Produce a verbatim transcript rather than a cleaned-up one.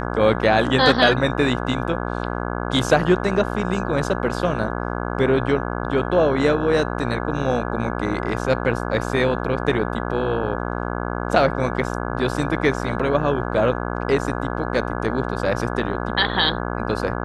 como que alguien Ajá. totalmente distinto. Quizás yo tenga feeling con esa persona, pero yo, yo todavía voy a tener como, como que esa pers- ese otro estereotipo, ¿sabes? Como que s- yo siento que siempre vas a buscar ese tipo que a ti te gusta, o sea, ese estereotipo. Ajá. Entonces,